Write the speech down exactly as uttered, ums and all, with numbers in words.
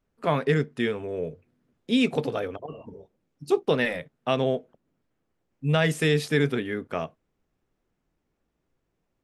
感得るっていうのもいいことだよな。ちょっとね、あの、内省してるというか、